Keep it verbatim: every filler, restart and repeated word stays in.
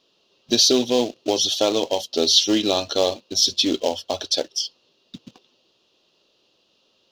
De Silva was a fellow of the Sri Lanka Institute of Architects.